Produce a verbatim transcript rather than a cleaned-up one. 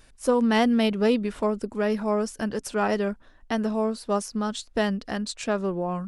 So men made way before the grey horse and its rider, and the horse was much spent and travel-worn.